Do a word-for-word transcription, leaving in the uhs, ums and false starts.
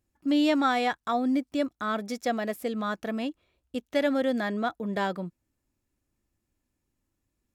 ആത്മീയമായ ഔന്നിത്യം ആർജ്ജിച്ച മനസ്സിൽ മാത്രമേ ഇത്തരമൊരു നന്മ ഉണ്ടാകും.